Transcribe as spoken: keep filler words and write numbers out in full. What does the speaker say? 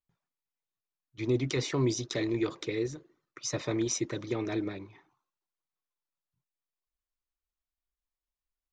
D'une éducation musicale new-yorkaise, puis sa famille s'établit en Allemagne.